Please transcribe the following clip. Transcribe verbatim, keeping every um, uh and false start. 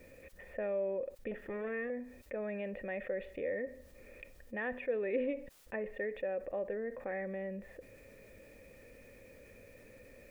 So before going into my first year, naturally, I search up all the requirements.